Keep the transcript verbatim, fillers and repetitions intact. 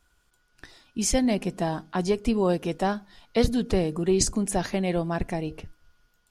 Izenek eta adjektiboek eta ez dute gure hizkuntza genero markarik.